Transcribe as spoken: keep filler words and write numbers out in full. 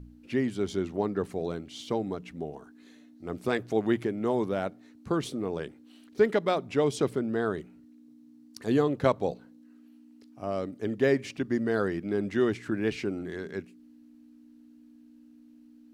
Jesus is wonderful and so much more. And I'm thankful we can know that personally. Think about Joseph and Mary, a young couple, uh, engaged to be married. And in Jewish tradition, it,